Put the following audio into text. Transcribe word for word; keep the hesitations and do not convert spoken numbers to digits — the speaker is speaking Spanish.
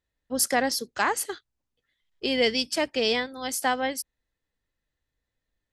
buscar a su casa y de dicha que ella no estaba en